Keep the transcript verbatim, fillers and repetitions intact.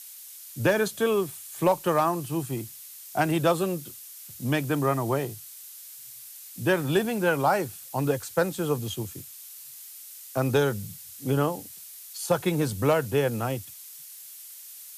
They're still flocked around Sufi, and he doesn't make them run away. They're living their life on the expenses of the Sufi. And they're, you know, sucking his blood day and night.